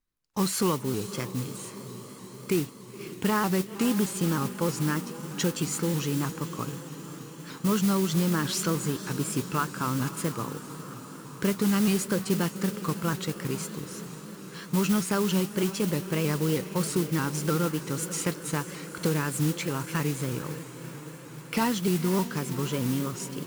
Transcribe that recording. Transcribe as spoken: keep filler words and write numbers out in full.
Oslovuje ťa dnes. Ty, práve ty by si mal poznať, čo ti slúži na pokoj. Možno už nemáš slzy, aby si plakal nad sebou. Preto namiesto teba trpko plače Kristus. Možno sa už aj pri tebe prejavuje osudná vzdorovitosť srdca, ktorá zničila farizejov. Každý dôkaz Božej milosti